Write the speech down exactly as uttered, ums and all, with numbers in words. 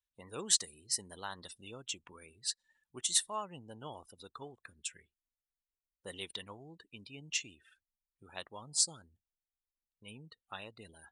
In those days, in the land of the Ojibways, which is far in the north of the cold country, there lived an old Indian chief who had one son named Iadilla.